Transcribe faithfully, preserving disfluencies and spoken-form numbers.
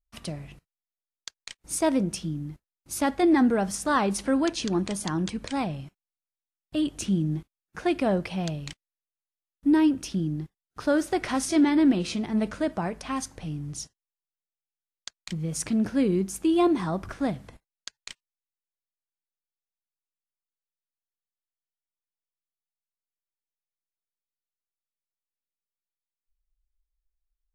After. seventeen. Set the number of slides for which you want the sound to play. eighteen. Click OK. nineteen. Close the custom animation and the clip art task panes. This concludes the mHelp clip.